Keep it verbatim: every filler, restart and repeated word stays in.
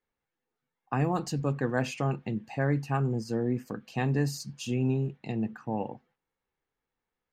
I want to book a restaurant in Perrytown, Missouri for Candace, Jeannie, and Nicole.